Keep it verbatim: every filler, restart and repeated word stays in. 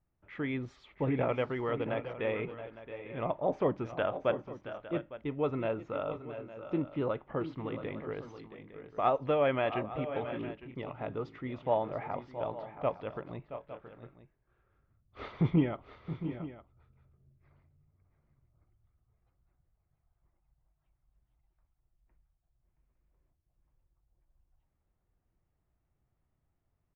trees splayed out everywhere the next day, you know, all sorts of stuff. But it, it wasn't as uh, didn't feel like personally dangerous. Though I imagine people who you know had those trees fall in their house felt felt differently. yeah, yeah.